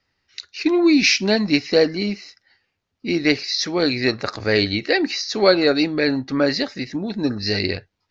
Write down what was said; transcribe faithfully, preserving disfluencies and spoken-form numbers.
Kunwi yecnan di tallit ideg tettwagdel teqbaylit, amek tettwaliḍ imal n tmaziɣt di tmurt n Lezzayer?